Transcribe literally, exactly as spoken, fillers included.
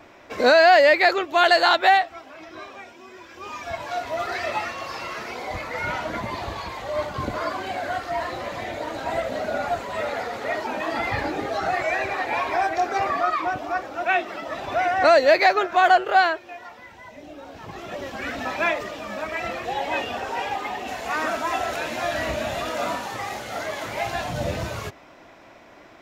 एक एक पाले पे एक एक पाड़ल रा